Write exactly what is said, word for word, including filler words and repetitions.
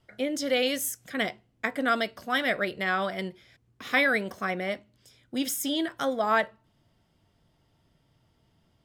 In today's kind of economic climate right now and hiring climate, we've seen a lot